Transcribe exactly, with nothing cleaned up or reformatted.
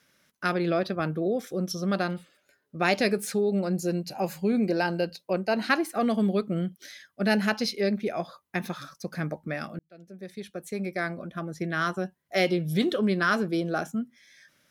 Aber die Leute waren doof und so sind wir dann weitergezogen und sind auf Rügen gelandet. Und dann hatte ich es auch noch im Rücken. Und dann hatte ich irgendwie auch einfach so keinen Bock mehr. Und dann sind wir viel spazieren gegangen und haben uns die Nase, äh, den Wind um die Nase wehen lassen.